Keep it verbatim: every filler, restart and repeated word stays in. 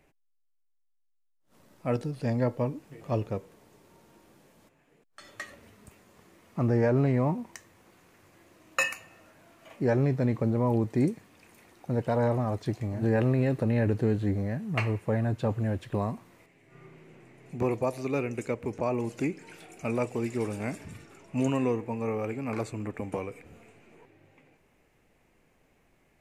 அடுத்தது தேங்காய் பால் கால் கப். அந்த இளநியும் இளநீ தண்ணி கொஞ்சமாக ஊற்றி கொஞ்சம் கரையாலாம் அரைச்சிக்கிங்க. இந்த இளநியை தனியாக எடுத்து வச்சுக்கிங்க. நம்ம ஃபைனாக சாப் பண்ணி வச்சுக்கலாம். இப்போ ஒரு பாத்திரத்தில் ரெண்டு கப்பு பால் ஊற்றி நல்லா கொதிக்க விடுங்க. மூணில் ஒரு பங்குற வரைக்கும் நல்லா சுண்டுட்டும் பால்.